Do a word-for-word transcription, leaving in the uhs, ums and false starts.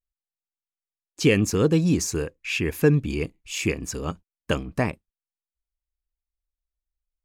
拣择的意思是分别、选择、等待。